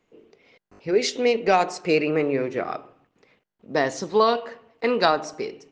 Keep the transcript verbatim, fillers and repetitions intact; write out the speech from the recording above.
He wished me Godspeed in my new job. Best of luck and Godspeed.